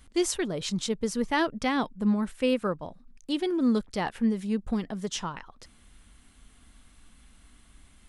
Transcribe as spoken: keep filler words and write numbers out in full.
This relationship is without doubt the more favorable, even when looked at from the viewpoint of the child.